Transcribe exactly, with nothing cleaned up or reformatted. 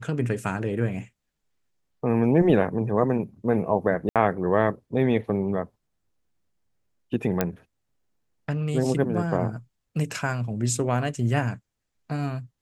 เครื่องบินไฟฟ้าเลยด้วยไงเออมันไม่มีละมันถือว่ามันมันออกแบบยากหรือว่าไม่มีคนแบบคิดถึงมันอันนี้เรื่องเคคิดว่ารื่องบินไฟฟ้าในทางของวิศวะน่าจะยากอ่า